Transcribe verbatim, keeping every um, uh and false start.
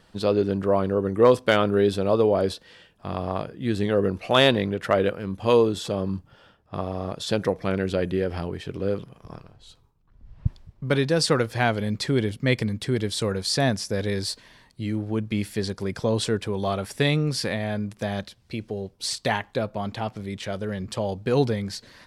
other than drawing urban growth boundaries and otherwise uh, using urban planning to try to impose some uh, central planner's idea of how we should live on us. But it does sort of have an intuitive, make an intuitive sort of sense. That is, you would be physically closer to a lot of things, and that people stacked up on top of each other in tall buildings